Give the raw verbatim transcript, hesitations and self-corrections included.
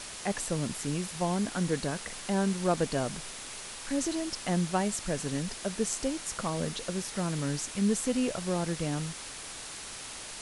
Excellencies Von Underduck and Rub-a-Dub, President and Vice President of the States College of Astronomers in the city of Rotterdam.